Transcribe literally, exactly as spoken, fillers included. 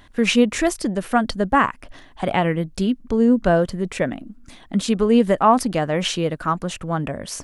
for she had twisted the front to the back, had added a deep blue bow to the trimming, and she believed that altogether she had accomplished wonders.